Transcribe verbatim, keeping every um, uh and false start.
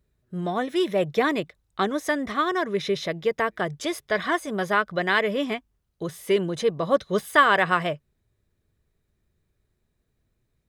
मौलवी वैज्ञानिक अनुसंधान और विशेषज्ञता का जिस तरह से मज़ाक बना रहे हैं, उससे मुझे बहुत गुस्सा आ रहा है।